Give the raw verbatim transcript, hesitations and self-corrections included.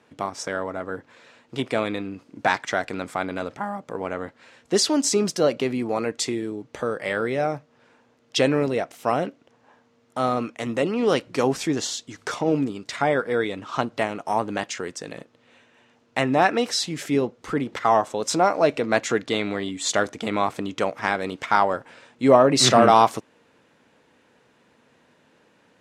boss there or whatever. And keep going and backtrack and then find another power-up or whatever. This one seems to like give you one or two per area, generally up front. Um, and then you like go through this, you comb the entire area and hunt down all the Metroids in it. And that makes you feel pretty powerful. It's not like a Metroid game where you start the game off and you don't have any power. You already start mm-hmm. off with